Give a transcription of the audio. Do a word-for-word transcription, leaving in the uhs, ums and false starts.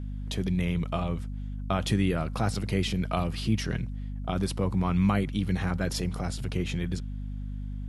to the name of uh, to the uh, classification of Heatran. Uh, this Pokemon might even have that same classification. It is